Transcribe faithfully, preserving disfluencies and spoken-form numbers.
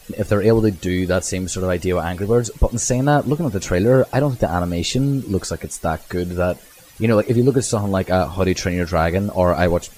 if they're able to do that same sort of idea with Angry Birds. But in saying that, looking at the trailer, I don't think the animation looks like it's that good. That, you know, like if you look at something like uh, How to Train Your Dragon, or I watched